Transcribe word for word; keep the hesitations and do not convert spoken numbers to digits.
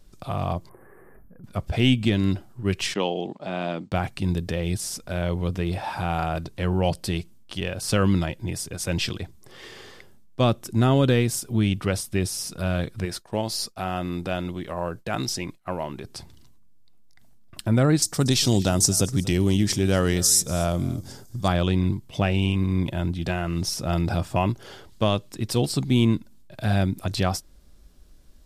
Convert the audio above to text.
uh, a pagan ritual uh, back in the days uh, where they had erotic uh, ceremonies, essentially. But nowadays we dress this uh, this cross and then we are dancing around it. And there is traditional dances that we do, and usually there is um, violin playing and you dance and have fun. But it's also been um, adjusted